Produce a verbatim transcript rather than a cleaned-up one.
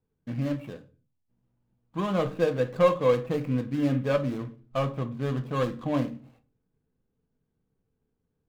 New Hampshire. Bruno said that Coco had taken the B M W out to Observatory Point.